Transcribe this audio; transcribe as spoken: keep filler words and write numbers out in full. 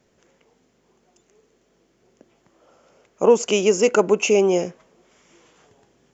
русский язык обучение